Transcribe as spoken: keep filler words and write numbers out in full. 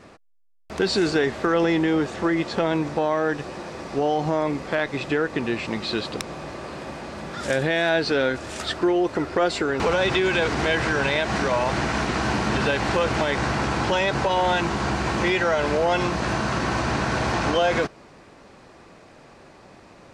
This is a fairly new three ton Bard wall-hung packaged air conditioning system. It has a scroll compressor, and what I do to measure an amp draw is I put my clamp on meter on one leg of